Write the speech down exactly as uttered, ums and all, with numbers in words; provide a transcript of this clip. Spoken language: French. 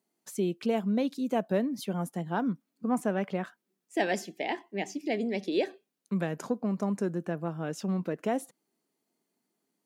C'est Claire Make It Happen sur Instagram. Comment ça va, Claire ? Ça va super. Merci Flavie de m'accueillir. Bah, trop contente de t'avoir sur mon podcast.